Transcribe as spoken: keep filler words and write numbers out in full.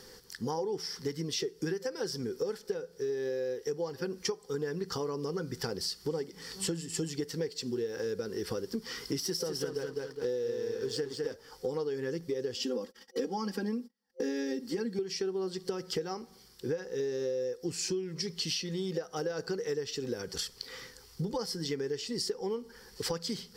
maruf dediğimiz şey üretemez mi? Örf de e, Ebu Hanife'nin çok önemli kavramlarından bir tanesi. Buna sözü, sözü getirmek için buraya e, ben ifade ettim. İstisna üzerinde e, özellikle ona da yönelik bir eleştiri var. Ebu Hanife'nin e, diğer görüşleri birazcık daha kelam ve e, usulcü kişiliğiyle alakalı eleştirilerdir. Bu bahsedeceğim eleştiri ise onun fakih